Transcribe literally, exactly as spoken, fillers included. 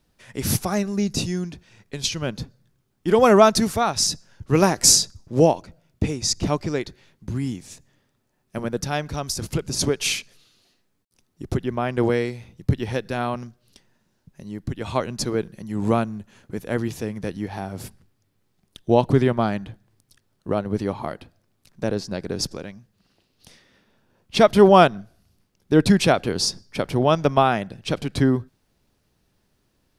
A finely tuned instrument. You don't want to run too fast. Relax, walk, pace, calculate, breathe. And when the time comes to flip the switch, you put your mind away, you put your head down, and you put your heart into it, and you run with everything that you have. Walk with your mind, run with your heart. That is negative splitting. Chapter one. There are two chapters. Chapter one, the mind. Chapter two,